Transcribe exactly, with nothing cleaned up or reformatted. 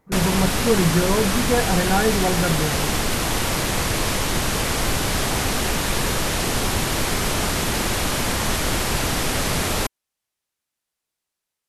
Le formazioni geologiche arenali di Val Gardena.